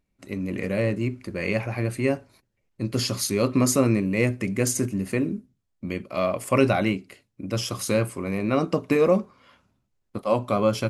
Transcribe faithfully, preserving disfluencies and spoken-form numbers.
ان القرايه دي بتبقى ايه احلى حاجه فيها؟ انت الشخصيات مثلا اللي هي بتتجسد لفيلم بيبقى فارض عليك ده الشخصيه الفلانيه، انما انت بتقرا تتوقع بقى